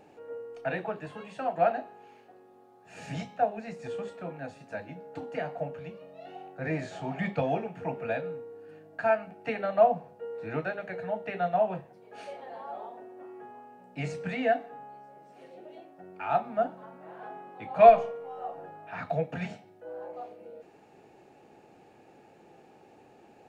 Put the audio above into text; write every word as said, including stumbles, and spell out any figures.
Récolte des solutions androany vita ozy izy Jesosy teo amin'ny azy fijaliana, tout est accompli, résolu daholo ny problème ka ny tenanao zereo tena akaikinao ny tenanao e esprit hein âme et corps accompli.